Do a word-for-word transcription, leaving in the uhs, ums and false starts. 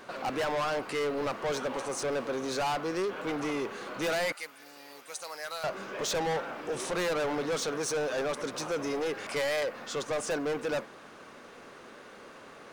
Abbiamo anche un'apposita postazione per i disabili, quindi direi che in questa maniera possiamo offrire un miglior servizio ai nostri cittadini, che è sostanzialmente la